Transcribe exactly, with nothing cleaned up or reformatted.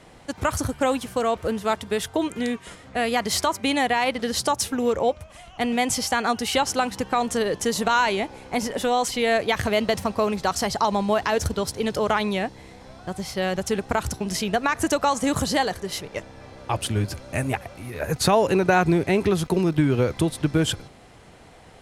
Het prachtige kroontje voorop, een zwarte bus, komt nu uh, ja, de stad binnenrijden, de stadsvloer op. En mensen staan enthousiast langs de kant te, te zwaaien. En zoals je ja, gewend bent van Koningsdag, zijn ze allemaal mooi uitgedost in het oranje. Dat is uh, natuurlijk prachtig om te zien. Dat maakt het ook altijd heel gezellig, de sfeer. Absoluut. En ja, het zal inderdaad nu enkele seconden duren tot de bus